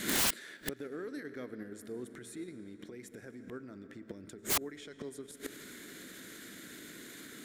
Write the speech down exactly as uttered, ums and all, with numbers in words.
But the earlier governors, those preceding me, placed a heavy burden on the people and took forty shekels of